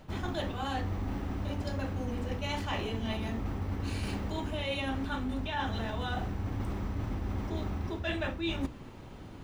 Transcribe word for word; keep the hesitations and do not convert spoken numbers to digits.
ถ้าเกิดว่าไม่เจอแบบปูจะแก้ไขยังไงอะกูพยายามทำทุกอย่างแล้วอะกูกูเป็นแบบผู้หญิง